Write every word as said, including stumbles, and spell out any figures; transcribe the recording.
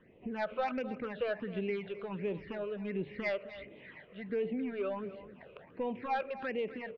na forma do projeto de lei de conversão número sete de dois mil e onze, conforme parecer